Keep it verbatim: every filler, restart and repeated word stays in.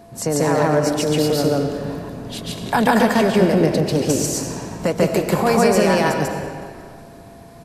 Sin Arabs, Jerusalem, undercut your commitment to peace, that they could poison the atmosphere.